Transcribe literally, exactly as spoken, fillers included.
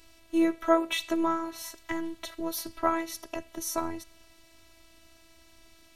He approached the mass and was surprised at the size.